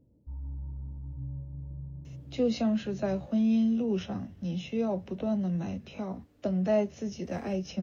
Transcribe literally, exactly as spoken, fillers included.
就像是在婚姻路上，你需要不断的买票，等待自己的爱情